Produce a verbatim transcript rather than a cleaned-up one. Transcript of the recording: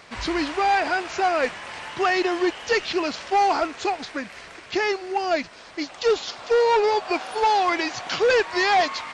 To his right hand side, played a ridiculous forehand topspin, came wide, he's just fallen on the floor and it's clipped the edge.